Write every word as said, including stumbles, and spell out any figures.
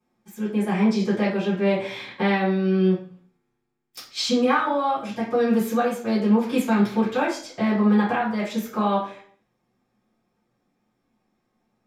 absolutnie zachęcić do tego, żeby um, śmiało, że tak powiem, wysyłali swoje demówki, swoją twórczość, bo my naprawdę wszystko